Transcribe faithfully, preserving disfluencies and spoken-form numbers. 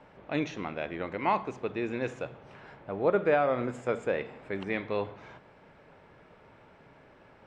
Einshim on that. You don't get Malchus, but there's an Issa. Now what about on a Mitzvah say? For example,